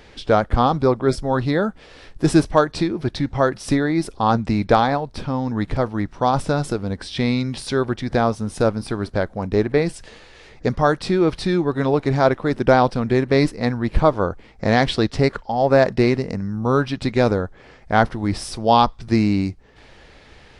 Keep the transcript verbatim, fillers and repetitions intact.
dot com. Bill Grismore here. This is part two of a two-part series on the dial tone recovery process of an Exchange Server two thousand seven Service Pack one database. In part two of two, we're going to look at how to create the dial tone database and recover and actually take all that data and merge it together after we swap the